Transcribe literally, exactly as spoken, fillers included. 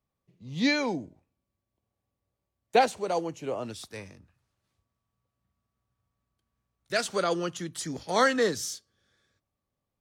You. That's what I want you to understand. That's what I want you to harness.